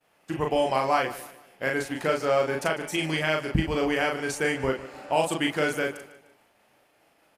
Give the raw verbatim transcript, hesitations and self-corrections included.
Super Bowl in my life. And it's because of the type of team we have, the people that we have in this thing, but also because that